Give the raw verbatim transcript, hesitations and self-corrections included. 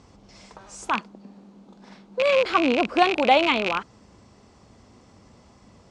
สัตว์แม่งทำอย่างนี้กับเพื่อนกูได้ไงวะ